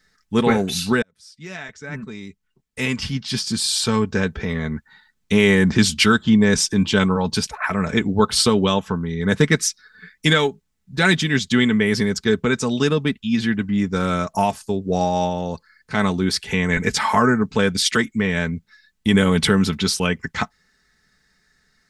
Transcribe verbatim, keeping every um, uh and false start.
little rips. rips. Yeah, exactly. Mm. And he just is so deadpan, and his jerkiness in general, just, I don't know, it works so well for me. And I think it's, you know, Downey Junior is doing amazing. It's good, but it's a little bit easier to be the off the wall kind of loose cannon. It's harder to play the straight man, you know, in terms of just like the co-